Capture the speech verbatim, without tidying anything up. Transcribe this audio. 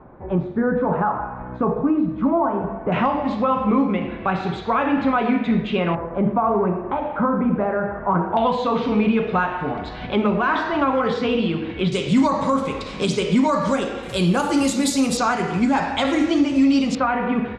and spiritual health. So please join the Health is Wealth movement by subscribing to my YouTube channel and following at Kirby Better on all social media platforms. And the last thing I want to say to you is that you are perfect, is that you are great, and nothing is missing inside of you. You have everything that you need inside of you